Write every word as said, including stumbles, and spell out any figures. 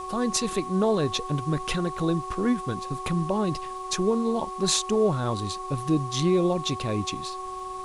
Scientific knowledge and mechanical improvement have combined to unlock the storehouses of the geologic ages.